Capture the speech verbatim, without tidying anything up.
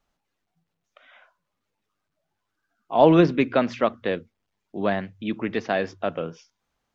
Always be constructive when you criticize others.